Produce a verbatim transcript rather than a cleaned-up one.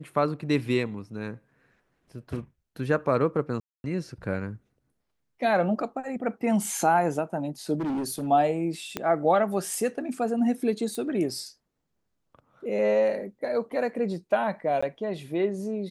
gente faz o que devemos, né? Tu, tu, tu já parou pra pensar nisso, cara? Cara, nunca parei para pensar exatamente sobre isso, mas agora você tá me fazendo refletir sobre isso. É, ca- eu quero acreditar, cara, que às vezes